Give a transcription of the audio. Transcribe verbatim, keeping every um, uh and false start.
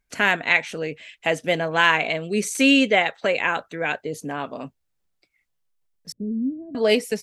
time actually has been a lie. And we see that play out throughout this novel. So you have laced this